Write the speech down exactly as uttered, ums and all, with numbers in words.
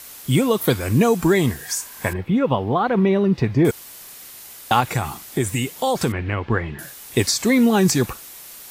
You look for the no-brainers, and if you have a lot of mailing to do, Indeed dot com is the ultimate no-brainer. It streamlines your